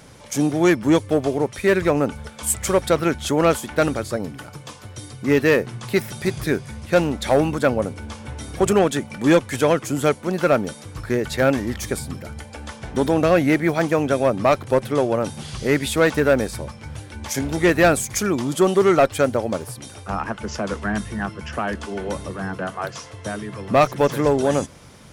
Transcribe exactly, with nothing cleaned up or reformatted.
중국의 무역 보복으로 피해를 겪는 수출업자들을 지원할 수 있다는 발상입니다. 이에 대해 키스 피트 현 자원부 장관은 호주는 오직 무역 규정을 준수할 뿐이더라며 그의 제안을 일축했습니다. 노동당의 예비 환경장관 마크 버틀러 의원은 에이비씨와의 대담에서 중국에 대한 수출 의존도를 낮춰야 한다고 말했습니다. 마크 버틀러 의원은